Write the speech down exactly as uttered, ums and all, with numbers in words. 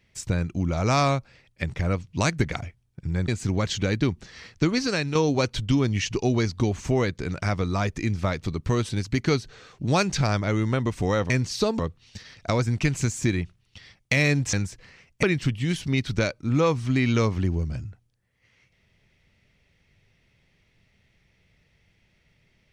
stand ooh la la and kind of like the guy. And then I said, what should I do? The reason I know what to do and you should always go for it and have a light invite for the person is because one time, I remember forever, in summer, I was in Kansas City, and somebody introduced me to that lovely, lovely woman.